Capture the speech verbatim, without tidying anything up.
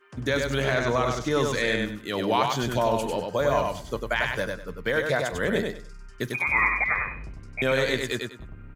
Desmond has a lot of skills, and you know, watching the college playoffs, the fact that the Bearcats were in it, it's, you know, it's, it's,